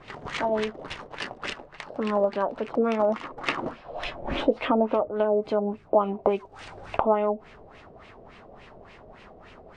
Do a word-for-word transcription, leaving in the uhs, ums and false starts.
Sorry. Now I've got this now. It's kind of got loads in one big pile.